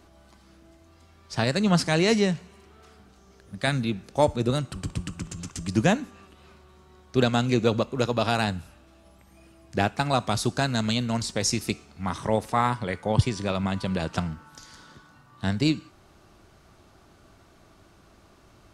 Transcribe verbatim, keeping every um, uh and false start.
Saya tanya cuma sekali aja. Kan di kop itu kan, duk, duk, duk, duk, duk, duk, gitu kan. Itu udah manggil, udah, udah kebakaran. Datanglah pasukan namanya non-spesifik. Makrofag, leukosit segala macam datang. Nanti